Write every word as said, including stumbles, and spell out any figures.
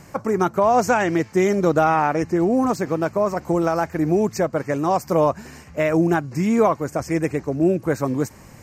La prima cosa emettendo da Rete uno, seconda cosa con la lacrimuccia, perché il nostro è un addio a questa sede che comunque sono due